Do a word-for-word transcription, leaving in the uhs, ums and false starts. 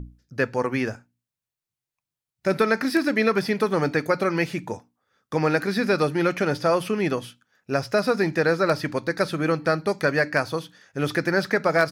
de por vida. Tanto en la crisis de mil novecientos noventa y cuatro en México, como en la crisis de dos mil ocho en Estados Unidos, las tasas de interés de las hipotecas subieron tanto que había casos en los que tenías que pagar